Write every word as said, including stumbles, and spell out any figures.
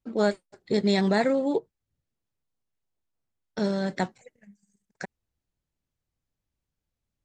buat ini yang baru. Eh, tapi